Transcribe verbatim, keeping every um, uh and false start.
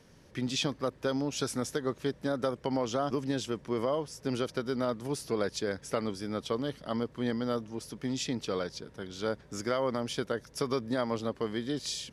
pięćdziesiąt lat temu, szesnastego kwietnia, Dar Pomorza również wypływał, z tym, że wtedy na dwustulecie Stanów Zjednoczonych, a my płyniemy na dwustupięćdziesięciolecie. Także zgrało nam się tak co do dnia, można powiedzieć.